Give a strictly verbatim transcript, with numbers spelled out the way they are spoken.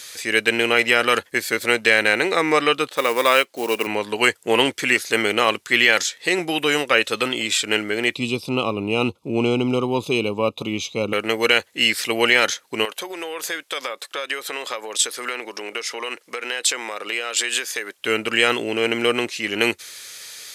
Sireden aydiyalar hissesine değnenin ammarlarda talaba layık korudulmazlığı onun pilislemegini alıp gelýär. Heň buğdoyun gaýtadan işlenilmegi netijesini alınýan un önümleri bolsa elevator işgärlerine göre iýsli bolýar. Günorta Günorta Sebit Azatlyk radiosynyň habarçysy bilen gurrunda şolan bir näçe marly ýaşyjy sebit döndürilýän un önümleriniň kiliniň